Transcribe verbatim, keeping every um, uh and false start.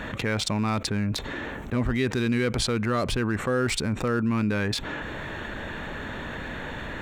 podcast on iTunes. Don't forget that a new episode drops every first and third Mondays.